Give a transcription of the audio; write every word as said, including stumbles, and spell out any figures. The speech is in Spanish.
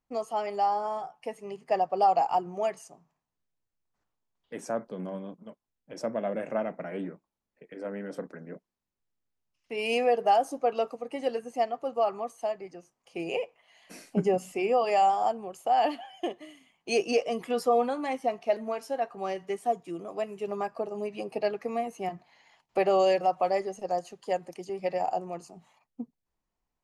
No saben la qué significa la palabra almuerzo. Exacto, no, no, no. Esa palabra es rara para ellos. Eso a mí me sorprendió. Sí, ¿verdad? Súper loco porque yo les decía, no, pues voy a almorzar. Y ellos, ¿qué? Y yo, sí, voy a almorzar. Y, y incluso unos me decían que almuerzo era como el desayuno. Bueno, yo no me acuerdo muy bien qué era lo que me decían, pero de verdad para ellos era choqueante que yo dijera almuerzo.